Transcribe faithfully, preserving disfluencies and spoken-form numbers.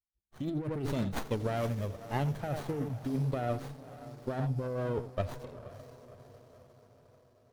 He represents the riding of Ancaster, Douglas, Flamborough, Western.